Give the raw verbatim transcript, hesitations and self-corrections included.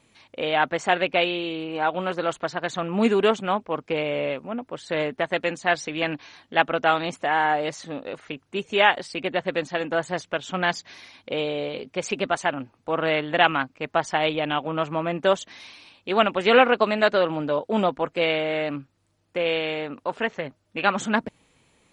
Eh, a pesar de que hay algunos de los pasajes son muy duros, ¿no? Porque, bueno, pues eh, te hace pensar, si bien la protagonista es ficticia, sí que te hace pensar en todas esas personas eh, que sí que pasaron por el drama que pasa a ella en algunos momentos. Y bueno, pues yo lo recomiendo a todo el mundo. Uno, porque te ofrece, digamos, una